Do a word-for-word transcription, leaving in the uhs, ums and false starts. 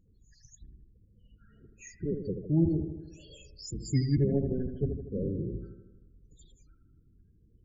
Что такое социированная контроль?